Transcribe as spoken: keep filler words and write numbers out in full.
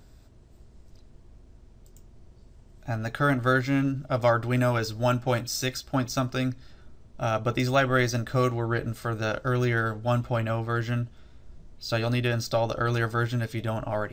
And the current version of Arduino is one point six point something, uh, but these libraries and code were written for the earlier one point oh version, so you'll need to install the earlier version if you don't already